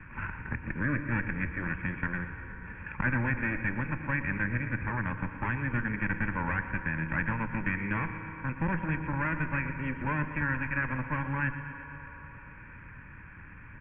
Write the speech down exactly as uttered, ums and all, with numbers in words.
Really cool, can you see what it changed everything? Either way, they, they win the fight and they're hitting the tower now, so finally they're going to get a bit of a Rax advantage. I don't know if it'll be enough. Unfortunately for Rapid, like these lost here, they can have on the front line.